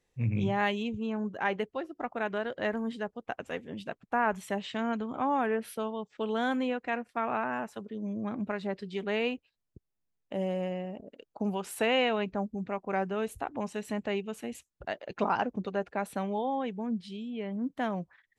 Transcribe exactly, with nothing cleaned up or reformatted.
E Uhum. aí vinham, aí depois do procurador eram os deputados, aí vinham os deputados se achando, olha, eu sou fulano e eu quero falar sobre um, um projeto de lei eh, com você, ou então com o procurador, está bom, você senta aí, vocês, é, claro, com toda a educação, oi, bom dia, então.